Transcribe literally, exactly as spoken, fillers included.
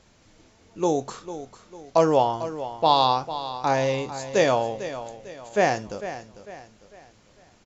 Look around, but I still find